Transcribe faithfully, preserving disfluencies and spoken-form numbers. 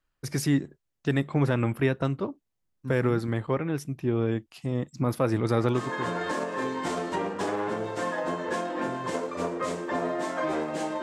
Es que sí, tiene como, o sea, no enfría tanto, pero Ujú. es mejor en el sentido de que es más fácil, o sea, es algo que te-